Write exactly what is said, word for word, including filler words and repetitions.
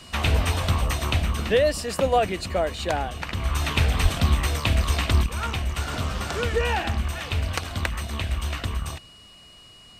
This is the luggage cart shot. Yeah.